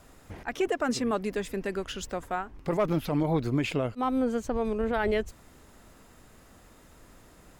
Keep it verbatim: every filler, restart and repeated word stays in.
A kiedy pan się modli do świętego Krzysztofa? Prowadzę samochód w myślach. Mamy ze sobą różaniec.